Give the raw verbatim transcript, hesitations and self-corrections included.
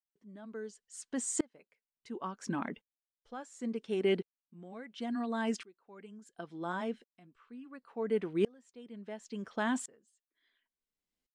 numbers specific to Oxnard, plus syndicated more generalized recordings of live and pre-recorded real estate investing classes